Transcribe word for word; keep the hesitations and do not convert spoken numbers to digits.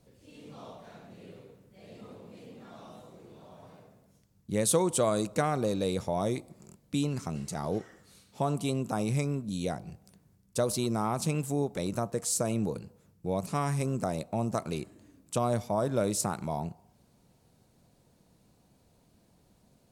耶穌在加利利海邊行走，看見弟兄二人，就是那稱呼彼得的西門和他兄弟安德烈，在海裏撒網。